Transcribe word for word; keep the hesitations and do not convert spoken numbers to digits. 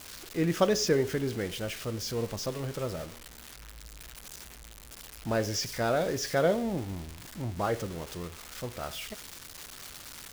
Ele faleceu, infelizmente, né? Acho que faleceu ano passado ou ano retrasado. Mas esse cara, esse cara é um, um baita de um ator. Fantástico.